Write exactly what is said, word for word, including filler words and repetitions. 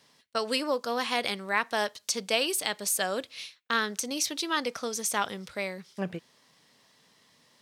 But we will go ahead and wrap up today's episode. Um, Denise, would you mind to close us out in prayer?